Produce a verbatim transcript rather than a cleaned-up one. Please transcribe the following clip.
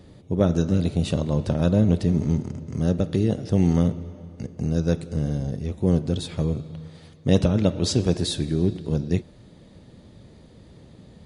وبعد ذلك إن شاء الله تعالى نتم ما بقي، ثم يكون الدرس حول ما يتعلق بصفة السجود والذكر